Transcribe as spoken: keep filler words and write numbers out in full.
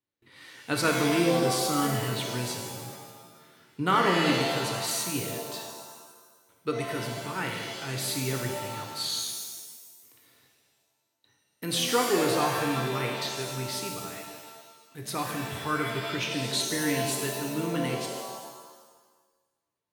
as I believe the sun has risen, not only because I see it, but because by it I see everything else. And struggle is often the light that we see by it. It's often part of the Christian experience that illuminates